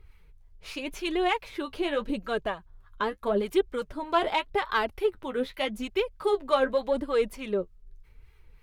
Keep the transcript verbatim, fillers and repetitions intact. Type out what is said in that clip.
সে ছিল এক সুখের অভিজ্ঞতা আর কলেজে প্রথমবার একটা আর্থিক পুরস্কার জিতে খুব গর্ববোধ হয়েছিল।